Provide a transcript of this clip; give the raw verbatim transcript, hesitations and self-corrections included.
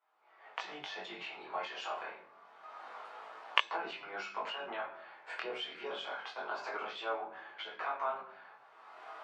czyli trzeciej Księgi Mojżeszowej. Czytaliśmy już poprzednio w pierwszych wierszach czternastego rozdziału, że kapłan